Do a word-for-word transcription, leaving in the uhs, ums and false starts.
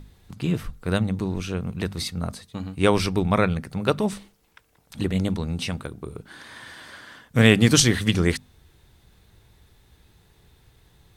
в Киев, когда мне было уже ну, лет восемнадцать. Uh-huh. Я уже был морально к этому готов. Для меня не было ничем как бы... Не то, что я их видел, я их